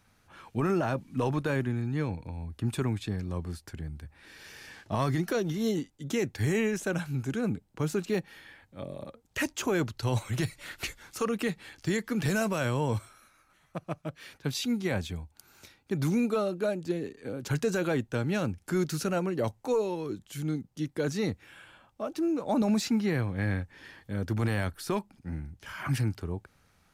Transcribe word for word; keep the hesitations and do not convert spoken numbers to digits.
오늘 라, 러브 다이어리는요, 어, 김철웅 씨의 러브 스토리인데. 아, 그러니까 이게, 이게 될 사람들은 벌써 이렇게, 어, 태초에부터 이렇게 서로 이렇게 되게끔 되나 봐요. 참 신기하죠. 누군가가 이제 절대자가 있다면 그 두 사람을 엮어주는 기까지 어, 좀, 어, 너무 신기해요. 예. 두 분의 약속, 음, 평생토록.